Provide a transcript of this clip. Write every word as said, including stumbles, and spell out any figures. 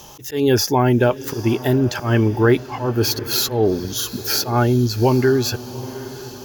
Everything is lined up for the end-time great harvest of souls, with signs, wonders,